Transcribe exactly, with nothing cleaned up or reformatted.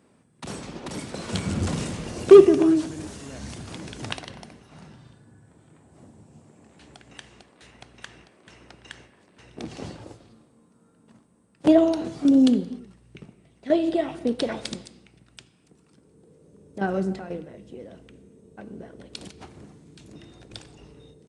Peekaboo. Get off me. Tell you to get off me, get off me. No, I wasn't talking about you though. Talking about like